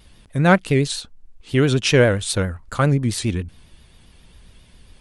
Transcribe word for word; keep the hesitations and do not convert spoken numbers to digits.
In that case, here is a chair, sir. Kindly be seated.